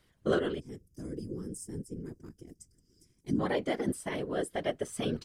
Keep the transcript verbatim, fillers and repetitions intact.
literally had thirty-one cents in my pocket. And what I didn't say was that at the same